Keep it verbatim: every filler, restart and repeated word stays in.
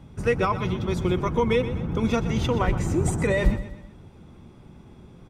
legal que a gente vai escolher para comer. Então já deixa o like, se inscreve.